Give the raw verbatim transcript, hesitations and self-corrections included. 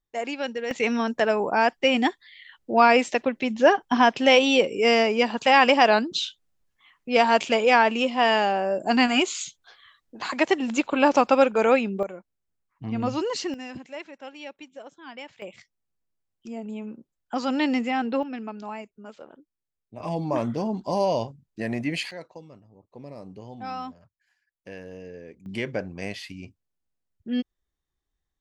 تقريبا دلوقتي، اما انت لو قعدت هنا وعايز تاكل بيتزا هتلاقي، يا هتلاقي عليها رانش، يا هتلاقي عليها اناناس. الحاجات اللي دي كلها تعتبر جرايم بره. يعني ما مم. اظنش ان هتلاقي في ايطاليا بيتزا اصلا عليها فراخ. يعني اظن ان دي عندهم من الممنوعات مثلا. لا هم عندهم اه يعني دي مش حاجة كومن، هو الكومن عندهم اه. آه جبن ماشي،